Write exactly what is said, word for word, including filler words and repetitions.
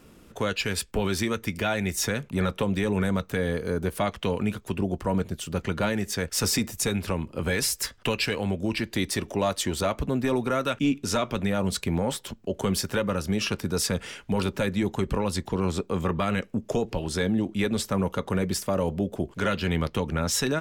koja će povezivati Gajnice, jer na tom dijelu nemate de facto nikakvu drugu prometnicu, dakle Gajnice sa City centrom West. To će omogućiti cirkulaciju u zapadnom dijelu grada i zapadni Jarunski most, o kojem se treba razmišljati da se možda taj dio koji prolazi kroz Vrbane ukopa u zemlju, jednostavno kako ne bi stvarao buku građanima tog naselja.